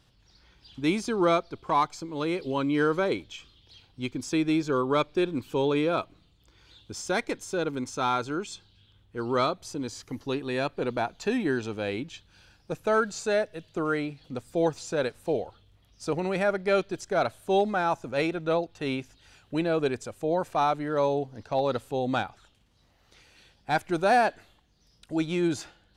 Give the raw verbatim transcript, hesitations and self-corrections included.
These erupt approximately at one year of age. You can see these are erupted and fully up. The second set of incisors erupts and is completely up at about two years of age. The third set at three, and the fourth set at four. So when we have a goat that's got a full mouth of eight adult teeth, we know that it's a four or five year old and call it a full mouth. After that, we use